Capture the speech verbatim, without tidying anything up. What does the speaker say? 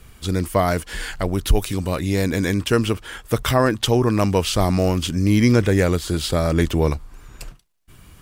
two thousand five, and we're talking about, yeah, and, and in terms of the current total number of Samoans needing a dialysis, uh, Leituola?